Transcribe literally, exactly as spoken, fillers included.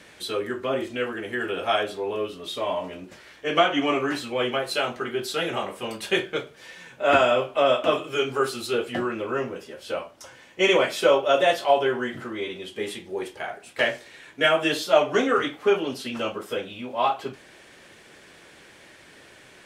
So your buddy's never going to hear the highs and the lows of the song, and it might be one of the reasons why you might sound pretty good singing on a phone too, uh, uh, other than versus if you were in the room with you. So anyway, so uh, that's all they're recreating is basic voice patterns. Okay. Now this uh, ringer equivalency number thing, you ought to